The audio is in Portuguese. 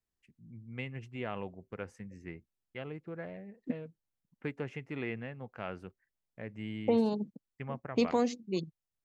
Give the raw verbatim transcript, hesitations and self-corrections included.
menos diálogo, por assim dizer. E a leitura é, é feito a gente ler, né? No caso, é de Sim, cima para tipo um baixo. gibi.